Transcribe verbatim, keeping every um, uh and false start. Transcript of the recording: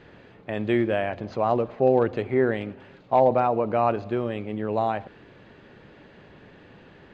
and do that. And so I look forward to hearing all about what God is doing in your life.